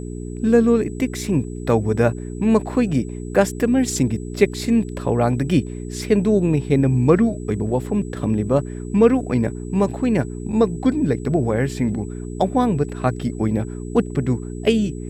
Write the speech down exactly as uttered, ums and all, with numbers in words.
ꯂꯂꯣꯜ-ꯏꯇꯤꯛꯁꯤꯡ ꯇꯧꯕꯗ ꯃꯈꯣꯏꯒꯤ ꯀꯁꯇꯃꯔꯁꯤꯡꯒꯤ ꯆꯦꯛꯁꯤꯟ-ꯊꯧꯔꯥꯡꯗꯒꯤ ꯁꯦꯟꯗꯣꯡꯅ ꯍꯦꯟꯅ ꯃꯔꯨꯑꯣꯏꯕ ꯋꯥꯐꯝ ꯊꯝꯂꯤꯕ, ꯃꯔꯨꯑꯣꯏꯅ ꯃꯈꯣꯏꯅ ꯃꯒꯨꯟ ꯂꯩꯇꯕ ꯋꯥꯏꯌꯔꯁꯤꯡꯕꯨ ꯑꯋꯥꯡꯕ ꯊꯥꯛꯀꯤ ꯑꯣꯏꯅ ꯎꯠꯄꯗꯨ ꯑꯩ